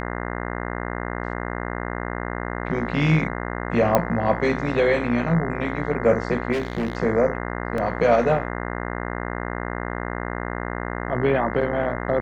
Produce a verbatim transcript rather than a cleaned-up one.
क्योंकि यहाँ वहाँ पे इतनी जगह नहीं है ना घूमने की, फिर घर से खेल, स्कूल से घर, यहाँ पे आ जा। अभी यहाँ पे मैं